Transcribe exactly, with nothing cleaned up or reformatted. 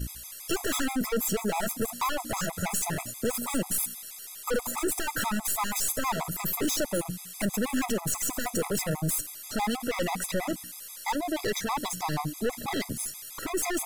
Superfans its U S without the high-pressure, with links. It is Homes.com slash style for free shipping and three hundred sixty-five returns. Planning for the next trip? Elevate your travel style with points. Cruises